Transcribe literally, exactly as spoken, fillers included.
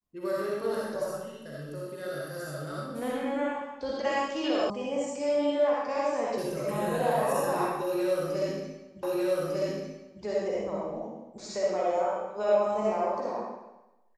Igual yo después de pasa aquí, también tengo que ir a la casa, No, hablamos. no, no, no, tú tranquilo, tienes que venir a la casa, yo Sí, te tengo que ir a mando la la casa, yo ropa, voy a yo, dormir, voy a yo, dormir. yo te, no, usted vaya, duerma de la otra.